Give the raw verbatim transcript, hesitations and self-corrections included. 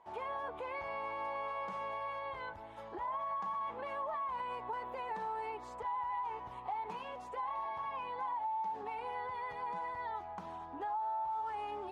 You give, let me wake with you each day, and each day let me live knowing